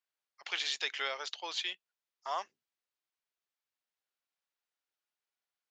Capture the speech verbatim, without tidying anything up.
Après, j'hésite avec le R S trois aussi. Hein?